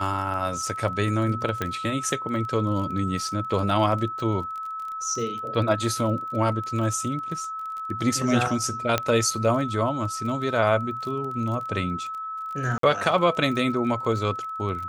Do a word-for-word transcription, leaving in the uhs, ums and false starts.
Mas acabei não indo pra frente. Que nem que você comentou no, no início, né? Tornar um hábito... Sei. Tornar disso um, um hábito não é simples. E principalmente Exato. Quando se trata de estudar um idioma, se não vira hábito, não aprende. Não, eu acabo aprendendo uma coisa ou outra por,